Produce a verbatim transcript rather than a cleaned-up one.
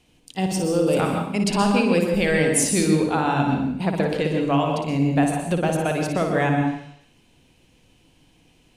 Absolutely. So, and talking with parents who um, have their kids involved in Best, the Best Buddies program,